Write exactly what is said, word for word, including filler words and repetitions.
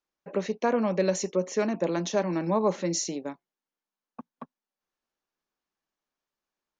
Approfittarono della situazione per lanciare una nuova offensiva.